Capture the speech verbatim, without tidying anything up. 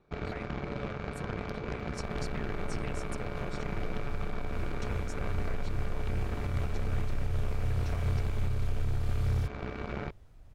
kind of for an employee with some experience, yes, it's going to cost you more. Which means that you're actually not much greater than charge.